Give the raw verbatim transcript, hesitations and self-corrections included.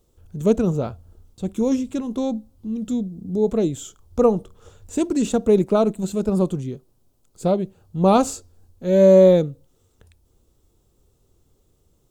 A gente vai transar. Só que hoje que eu não tô muito boa pra isso. Pronto. Sempre deixar pra ele claro que você vai transar outro dia. Sabe? Mas, é...